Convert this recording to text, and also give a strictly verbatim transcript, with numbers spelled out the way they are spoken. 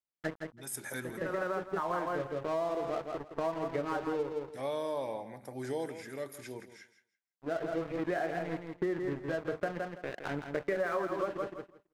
الناس الحلوه كده دي. بقى بسمع وائل جسار وبقى سلطان والجماعة دول. اه ما انت وجورج، ايه رايك في جورج؟ لا جورج ليه أغاني كتير بالذات، بس أنا مش يعني فاكرها أوي دلوقتي، بس